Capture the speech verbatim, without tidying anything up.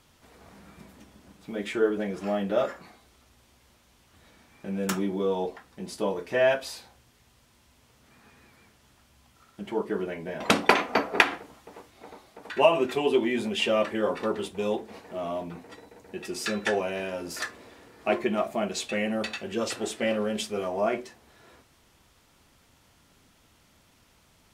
to make sure everything is lined up. And then we will install the caps and torque everything down. A lot of the tools that we use in the shop here are purpose built. Um, it's as simple as I could not find a spanner, adjustable spanner wrench that I liked.